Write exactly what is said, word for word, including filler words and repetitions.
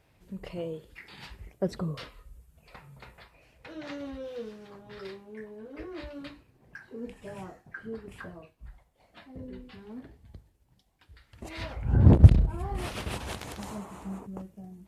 Okay, let's go. Too dark, too dark. Mm-hmm.